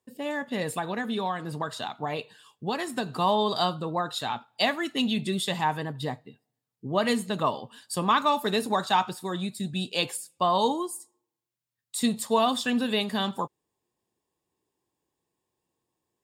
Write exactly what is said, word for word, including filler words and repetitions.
therapist, like whatever you are in this workshop, right? What is the goal of the workshop? Everything you do should have an objective. What is the goal? So my goal for this workshop is for you to be exposed to twelve streams of income for